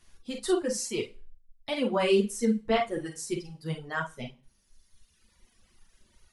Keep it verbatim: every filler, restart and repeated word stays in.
He took a sip. Anyway, it seemed better than sitting doing nothing.